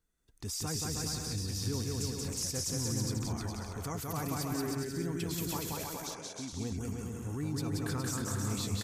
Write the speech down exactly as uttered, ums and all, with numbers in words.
Decisiveness and resilience that sets Marines apart. With our fighting spirit, we don't just fight, we win. Marines are the constant of the nation.